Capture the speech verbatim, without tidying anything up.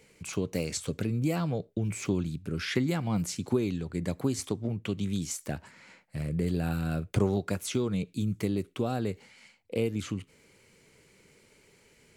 un suo testo, prendiamo un suo libro, scegliamo anzi quello che da questo punto di vista eh, della provocazione intellettuale è risultato